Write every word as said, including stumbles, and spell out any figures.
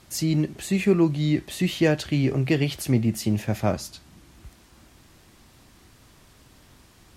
Medizin, Psychologie, Psychiatrie und Gerichtsmedizin verfasst.